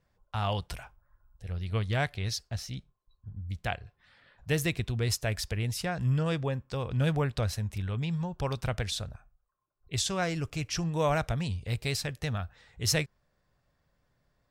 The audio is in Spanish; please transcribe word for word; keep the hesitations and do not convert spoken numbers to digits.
a otra. Te lo digo ya que es así vital. Desde que tuve esta experiencia no he vuelto, no he vuelto a sentir lo mismo por otra persona. Eso es lo que es chungo ahora para mí, es que ese es el tema. Esa